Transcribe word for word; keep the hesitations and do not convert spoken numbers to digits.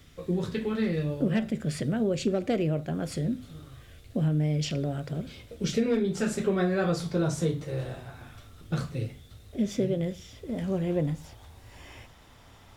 Uarteko ere edo? Uarteko zen, ba, uesibalteri hortan atzen. Uhame saldoat hor. Uste nuen mintzatzeko manera bazutela zeit aparte? Ez ebenez, hor ebenez.